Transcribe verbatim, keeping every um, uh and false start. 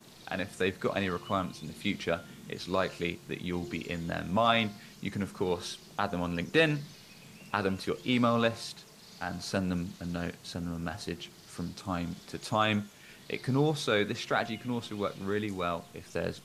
And if they've got any requirements in the future, it's likely that you'll be in their mind. You can, of course, add them on LinkedIn, add them to your email list, and send them a note, send them a message from time to time. It can also, this strategy can also work really well if there's